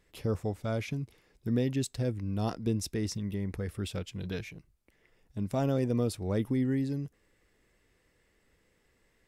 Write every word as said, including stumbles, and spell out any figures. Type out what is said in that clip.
careful fashion, there may just have not been space in gameplay for such an addition. And finally, the most likely reason,